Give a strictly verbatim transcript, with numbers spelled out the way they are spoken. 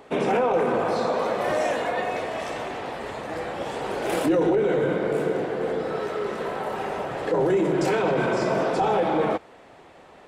Your winner, Kareem Towns, tied with